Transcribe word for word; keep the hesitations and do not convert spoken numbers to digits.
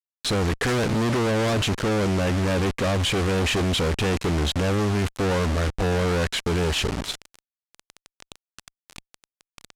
So the current meteorological and magnetic observations are taken as never before by polar expeditions.